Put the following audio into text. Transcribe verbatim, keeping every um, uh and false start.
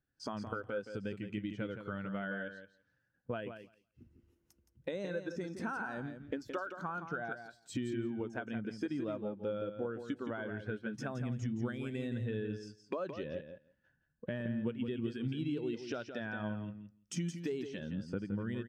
on purpose so they could give each other coronavirus. Like, and at the same time, in stark contrast to what's happening at the city level, the Board of Supervisors has been telling him to rein in his budget. And what he did was immediately shut down two stations, I think Marina